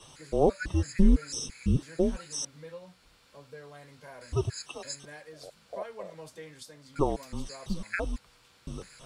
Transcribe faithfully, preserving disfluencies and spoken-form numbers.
What it is doing is you're cutting in the middle of their landing pattern, and that is probably one of the most dangerous things you can do on this drop zone.